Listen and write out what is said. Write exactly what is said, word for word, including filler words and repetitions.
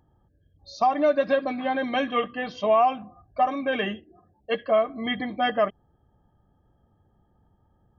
ਸਾਰੀਆਂ ਜਥੇਬੰਦੀਆਂ ने मिल जुल के सवाल करन दे लई एक मीटिंग तय कर